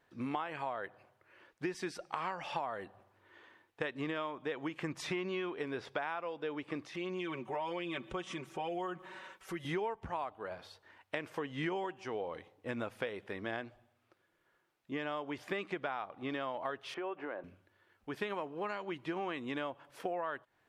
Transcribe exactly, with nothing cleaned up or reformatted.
my heart. This is our heart. That, you know, that we continue in this battle, that we continue in growing and pushing forward for your progress and for your joy in the faith. Amen. You know, we think about, you know, our children. We think about what are we doing, you know, for our